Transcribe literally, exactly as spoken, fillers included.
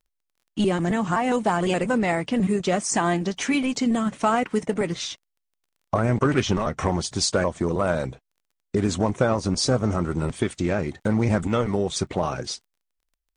I am an Ohio Valley Native American who just signed a treaty to not fight with the British. I am British and I promise to stay off your land. It is one thousand seven hundred fifty-eight and we have no more supplies.